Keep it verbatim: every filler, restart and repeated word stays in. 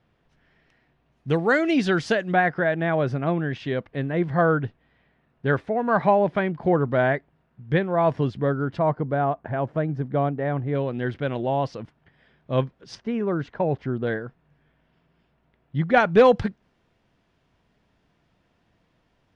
The Rooneys are sitting back right now as an ownership, and they've heard their former Hall of Fame quarterback, Ben Roethlisberger, talk about how things have gone downhill and there's been a loss of, of Steelers culture there. You've got Bill P-